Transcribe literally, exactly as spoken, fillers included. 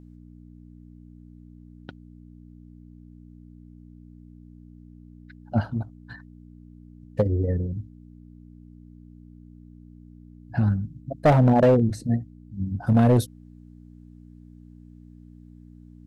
सही है। हाँ, मतलब हमारे उसमें हमारे उस